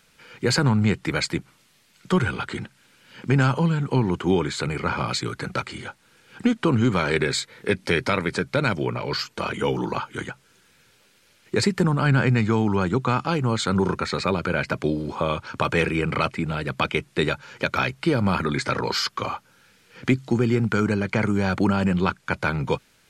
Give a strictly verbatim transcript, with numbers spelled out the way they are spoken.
Ja sanon miettivästi, todellakin, minä olen ollut huolissani raha-asioiden takia. Nyt on hyvä edes, ettei tarvitse tänä vuonna ostaa joululahjoja. Ja sitten on aina ennen joulua joka ainoassa nurkassa salaperäistä puuhaa, paperien ratinaa ja paketteja ja kaikkea mahdollista roskaa. Pikkuveljen pöydällä kärryää punainen lakkatanko,